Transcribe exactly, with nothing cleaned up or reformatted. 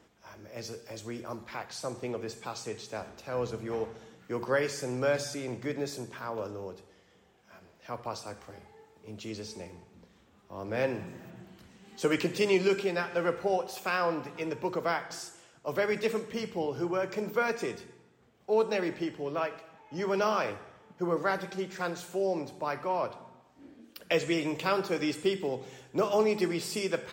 um, as, as we unpack something of this passage that tells of your, your grace and mercy and goodness and power, Lord. Um, help us, I pray, in Jesus' name. Amen. So we continue looking at the reports found in the book of Acts of very different people who were converted, ordinary people like you and I, who were radically transformed by God. As we encounter these people, not only do we see the